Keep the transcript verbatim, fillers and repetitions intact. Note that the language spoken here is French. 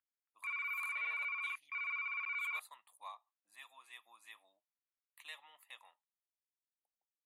rue Frère Héribaud, soixante-trois, zéro zéro zéro, Clermont-Ferrand.